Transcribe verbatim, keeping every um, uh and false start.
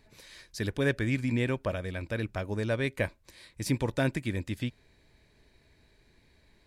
Se le puede pedir dinero para adelantar el pago de la beca. Es importante que identifique